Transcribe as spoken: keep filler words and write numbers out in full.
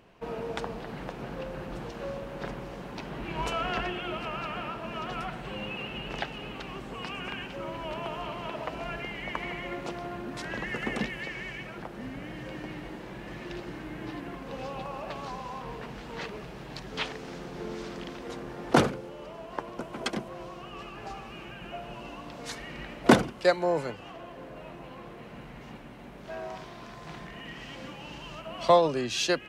Get moving. Holy shit,